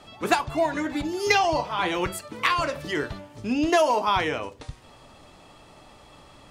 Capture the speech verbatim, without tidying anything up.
Without corn, there would be no Ohio. It's out of here. No Ohio.